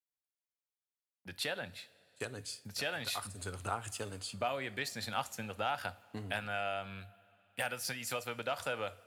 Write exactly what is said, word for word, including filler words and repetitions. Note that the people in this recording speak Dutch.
De challenge. Challenge. De challenge. De achtentwintig dagen challenge. Bouw je business in achtentwintig dagen. Mm. En um, ja, dat is iets wat we bedacht hebben.